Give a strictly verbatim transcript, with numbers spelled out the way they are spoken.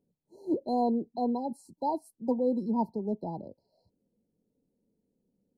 And and that's that's the way that you have to look at it.